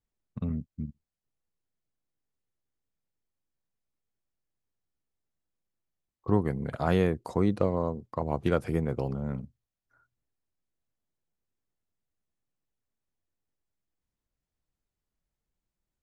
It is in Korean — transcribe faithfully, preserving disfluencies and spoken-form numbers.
음, 음. 그러겠네. 아예 거의 다가 마비가 되겠네, 너는.